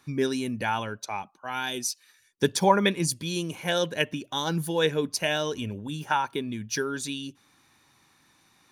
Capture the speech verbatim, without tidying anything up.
million dollars top prize. The tournament is being held at the Envoy Hotel in Weehawken, New Jersey.